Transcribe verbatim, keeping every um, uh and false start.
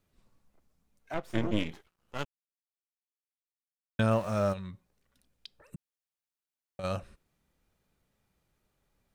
Absolutely. Indeed. Now, um, uh,